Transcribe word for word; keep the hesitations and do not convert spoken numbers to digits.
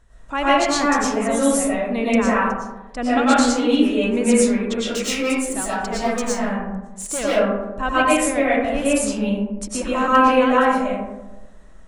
Private charity has also, no doubt, done much to alleviate the misery which obtrudes itself at every turn. Still, public spirit appears to me to be hardly alive here.